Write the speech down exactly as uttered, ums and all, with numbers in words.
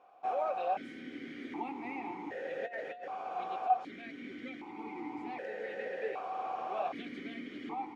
For this, one man can back up. When you touch the back of your truck, you know you're exactly where you need to be. Well, touch the back of the truck.